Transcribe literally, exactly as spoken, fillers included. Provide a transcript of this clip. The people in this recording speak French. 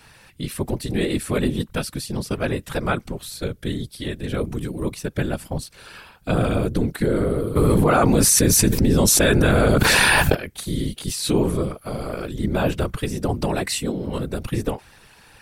Il faut continuer, il faut aller vite parce que sinon ça va aller très mal pour ce pays qui est déjà au bout du rouleau, qui s'appelle la France. Euh, donc euh, voilà, moi c'est, c'est des mises en scène euh, qui, qui sauvent euh, l'image d'un président dans l'action, d'un président